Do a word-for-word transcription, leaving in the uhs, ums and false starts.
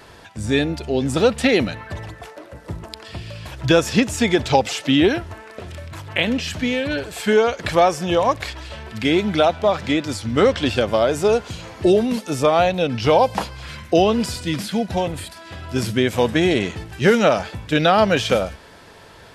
sind unsere Themen. Das hitzige Topspiel, Endspiel für Kwasniok. Gegen Gladbach geht es möglicherweise um seinen Job und die Zukunft des B V B. Jünger, dynamischer,